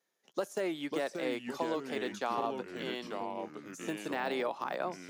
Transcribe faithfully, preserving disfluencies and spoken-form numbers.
Let's say you Let's get say a you co-located get a job co-located in job Cincinnati, in Ohio.